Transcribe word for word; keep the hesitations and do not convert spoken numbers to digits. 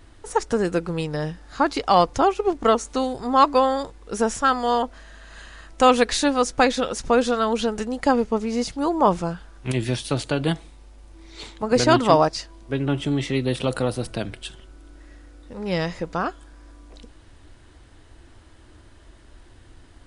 Co wtedy do gminy? Chodzi o to, że po prostu mogą za samo to, że krzywo spojrzę, spojrzę na urzędnika, wypowiedzieć mi umowę. I wiesz co wtedy? Mogę będą się odwołać. Ci, będą ci musieli dać lokal zastępczy. Nie, chyba.